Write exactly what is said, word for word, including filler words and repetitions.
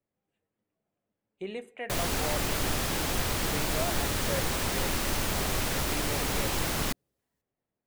He lifted up one finger and said, "Yes, be very careful."